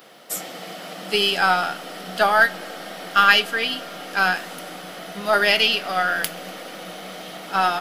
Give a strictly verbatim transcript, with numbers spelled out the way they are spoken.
The uh, dark ivory, uh, Moretti or uh,